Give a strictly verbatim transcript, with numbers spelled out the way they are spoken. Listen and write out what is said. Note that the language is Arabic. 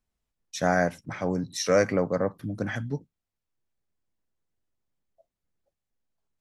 مش عارف، ما حاولتش. رأيك لو جربت ممكن احبه؟